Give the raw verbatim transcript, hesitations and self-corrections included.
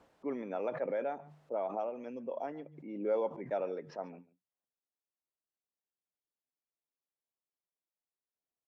culminar la carrera, trabajar al menos dos años y luego aplicar al examen.